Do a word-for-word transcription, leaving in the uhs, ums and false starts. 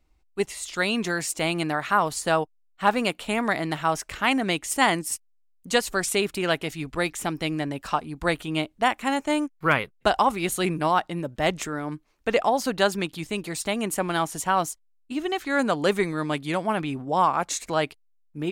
with strangers staying in their house. So having a camera in the house kind of makes sense just for safety. Like if you break something, then they caught you breaking it, that kind of thing. Right. But obviously not in the bedroom. But it also does make you think you're staying in someone else's house. Even if you're in the living room, like you don't want to be watched. Like maybe